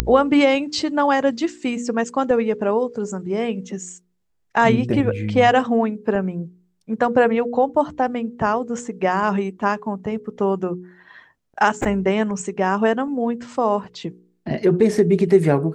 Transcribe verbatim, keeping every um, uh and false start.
O ambiente não era difícil, mas quando eu ia para outros ambientes, aí que, que Entendi. era ruim para mim. Então, para mim, o comportamental do cigarro e estar com o tempo todo acendendo um cigarro era muito forte. É, eu percebi que teve algo